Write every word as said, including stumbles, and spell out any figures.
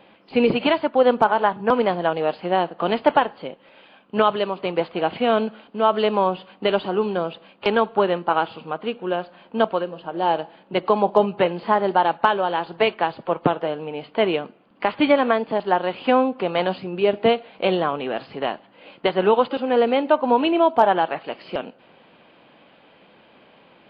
Si ni siquiera se pueden pagar las nóminas de la universidad con este parche, no hablemos de investigación, no hablemos de los alumnos que no pueden pagar sus matrículas, no podemos hablar de cómo compensar el varapalo a las becas por parte del Ministerio. Castilla-La Mancha es la región que menos invierte en la universidad. Desde luego, esto es un elemento como mínimo para la reflexión.